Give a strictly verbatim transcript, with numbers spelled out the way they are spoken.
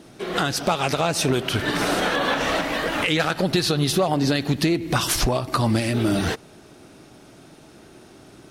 Un sparadrap sur le truc. Et il racontait son histoire en disant, écoutez, parfois quand même...